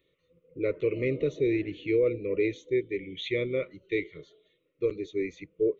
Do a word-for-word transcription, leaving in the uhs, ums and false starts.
La tormenta se dirigió al noreste de Luisiana y Texas, donde se disipó